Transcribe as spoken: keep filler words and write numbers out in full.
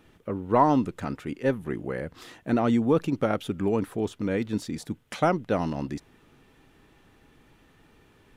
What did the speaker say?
around the country, everywhere? And are you working perhaps with law enforcement agencies to clamp down on these?